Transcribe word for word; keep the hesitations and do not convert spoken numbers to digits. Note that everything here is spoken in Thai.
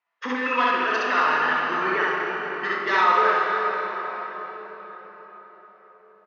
ช่วงนี้มันวันหยุดราชการแล้วนะรู้หรือยังหยุดยาวด้วย